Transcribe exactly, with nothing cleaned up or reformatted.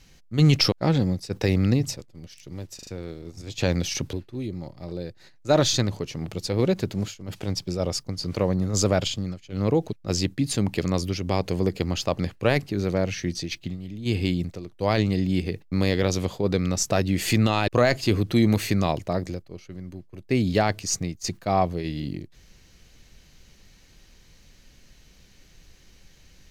Ми нічого кажемо, це таємниця, тому що ми це, звичайно, що плутуємо, але зараз ще не хочемо про це говорити, тому що ми, в принципі, зараз сконцентровані на завершенні навчального року. У нас є підсумки, в нас дуже багато великих масштабних проєктів завершуються, і шкільні ліги, і інтелектуальні ліги. Ми якраз виходимо на стадію фіналу. В проєкті готуємо фінал, так, для того, щоб він був крутий, якісний, цікавий.